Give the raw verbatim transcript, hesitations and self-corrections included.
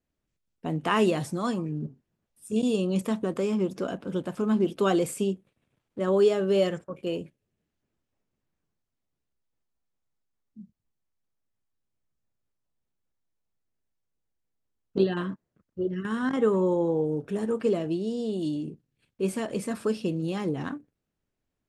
pantallas, ¿no? En, sí, en estas pantallas virtuales, plataformas virtuales, sí. La voy a ver porque la, claro, claro que la vi. Esa, esa fue genial, ¿ah?